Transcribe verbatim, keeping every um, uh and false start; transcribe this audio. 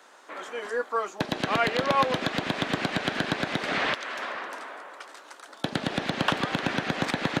Let's do ear pros. All right, you're rolling.